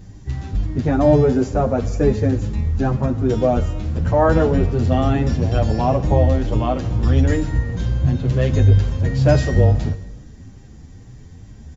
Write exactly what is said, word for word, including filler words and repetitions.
You can always stop at stations, jump onto the bus. The corridor was designed to have a lot of foliage, a lot of greenery, and to make it accessible